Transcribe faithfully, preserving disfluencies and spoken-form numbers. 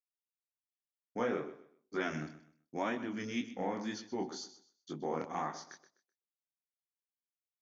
Well, then, why do we need all these books? The boy asked.